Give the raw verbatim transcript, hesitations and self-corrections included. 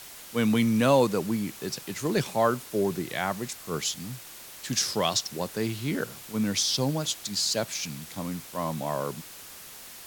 when we know that we, it's, it's really hard for the average person to trust what they hear when there's so much deception coming from our